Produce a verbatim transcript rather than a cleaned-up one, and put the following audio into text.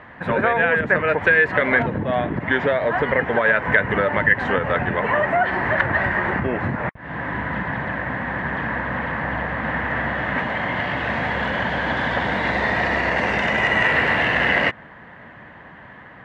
Sovitaan, jos sä vedät seiskan, niin tota, kyllä sä oot sen verran kova jätkä, että kyllä mä keksin jotain kivaa. Uh.